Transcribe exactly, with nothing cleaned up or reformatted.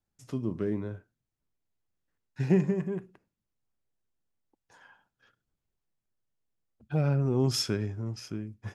Tudo bem, né? Ah, não sei, não sei.